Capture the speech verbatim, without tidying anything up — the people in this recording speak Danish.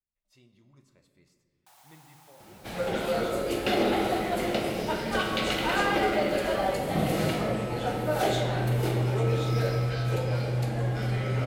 til en juletræsfest. Men vi får